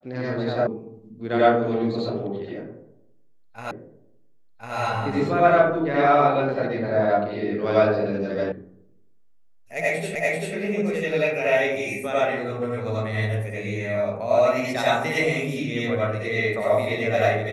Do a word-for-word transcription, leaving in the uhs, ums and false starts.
ने हमेशा विराट कोहली को सपोर्ट किया। हाँ, इस बार आपको क्या अलग सा दिख रहा है आपके रॉयल चैलेंजर बैंगलोर? एक्चुअली मुझे लग रहा है कि इस बार इन लोगों ने बहुत मेहनत करी है और ये चाहते हैं कि ये बढ़ के ट्रॉफी लेकर आए।